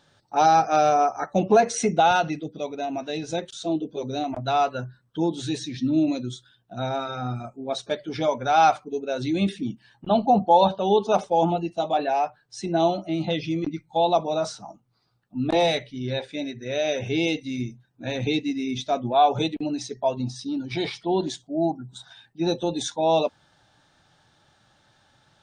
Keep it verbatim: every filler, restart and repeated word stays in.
a, a, a complexidade do programa, da execução do programa, dada todos esses números, a, o aspecto geográfico do Brasil, enfim, não comporta outra forma de trabalhar senão em regime de colaboração. M E C, F N D E, rede, né, rede estadual, rede municipal de ensino, gestores públicos, diretor de escola,